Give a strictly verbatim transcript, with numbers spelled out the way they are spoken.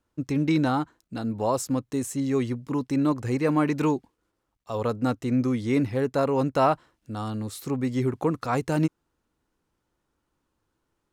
ತಿಂಡಿನ ನನ್ ಬಾಸ್ ಮತ್ತೆ ಸಿ.ಇ.ಒ. ಇಬ್ರೂ ತಿನ್ನೋಕ್ ಧೈರ್ಯ ಮಾಡಿದ್ರು. ಅವ್ರದ್ನ ತಿಂದು ಏನ್ ಹೇಳ್ತಾರೋ ಅಂತ ನಾನ್ ಉಸ್ರು ಬಿಗಿ ಹಿಡ್ಕೊಂಡ್ ಕಾಯ್ತಾ ನಿಂತೆ.